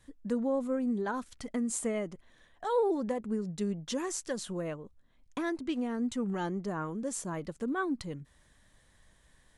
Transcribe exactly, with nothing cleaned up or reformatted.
The Wolverine laughed and said, "Oh, that will do just as well," and began to run down the side of the mountain.